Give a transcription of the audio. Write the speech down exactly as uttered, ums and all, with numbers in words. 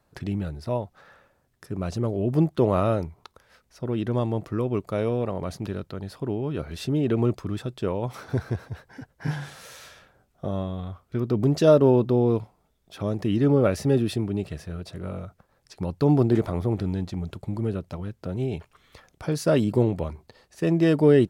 드리면서 그 마지막 오 분 동안 서로 이름 한번 불러볼까요? 라고 말씀드렸더니 서로 열심히 이름을 부르셨죠. 어, 그리고 또 문자로도 저한테 이름을 말씀해 주신 분이 계세요. 제가 지금 어떤 분들이 방송 듣는지 문득 궁금해졌다고 했더니 팔사이공 번 샌디에고에